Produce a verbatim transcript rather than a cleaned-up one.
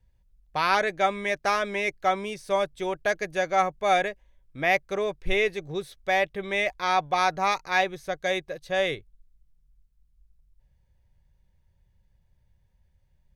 पारगम्यतामे कमीसँ चोटक जगहपर मैक्रोफेज घुसपैठमे आ बाधा आबि सकैत छै।